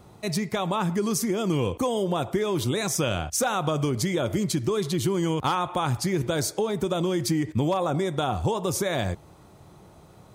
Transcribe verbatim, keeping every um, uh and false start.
de Camargo e Luciano, com Matheus Lessa. Sábado, dia vinte e dois de junho, a partir das oito da noite, no Alameda Rodosser.